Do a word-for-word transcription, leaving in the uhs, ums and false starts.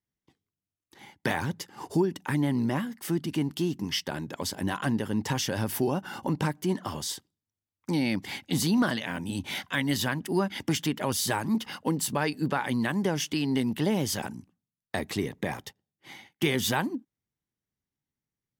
Bert holt einen merkwürdigen Gegenstand aus einer anderen Tasche hervor und packt ihn aus. Äh, sieh mal, Ernie, eine Sanduhr besteht aus Sand und zwei übereinanderstehenden Gläsern, erklärt Bert. Der Sand